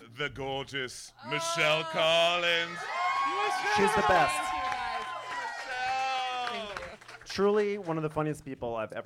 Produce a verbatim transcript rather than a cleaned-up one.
the gorgeous oh. Michelle Collins. Michelle. She's the best. Michelle. Thank you. Truly one of the funniest people I've ever